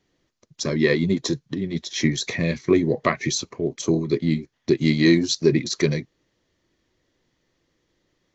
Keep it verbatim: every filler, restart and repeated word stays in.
So yeah, you need to you need to choose carefully what battery support tool that you that you use, that it's going to